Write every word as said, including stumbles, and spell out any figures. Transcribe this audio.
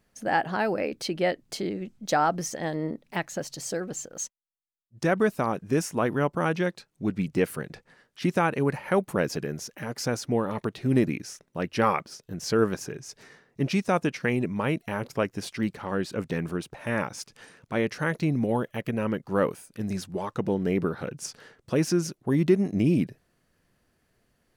that highway to get to jobs and access to services. Deborah thought this light rail project would be different. She thought it would help residents access more opportunities, like jobs and services. And she thought the train might act like the streetcars of Denver's past by attracting more economic growth in these walkable neighborhoods, places where you didn't need